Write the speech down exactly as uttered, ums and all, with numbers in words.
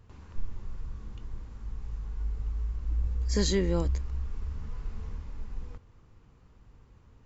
заживет